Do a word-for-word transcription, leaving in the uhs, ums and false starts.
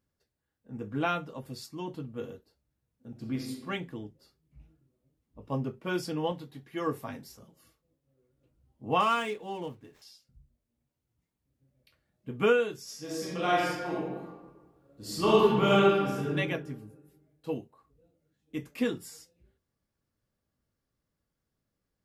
and the blood of a slaughtered bird, and to be sprinkled upon the person who wanted to purify himself. Why all of this? The birds, they symbolize talk. The slaughtered bird is a negative talk. It kills.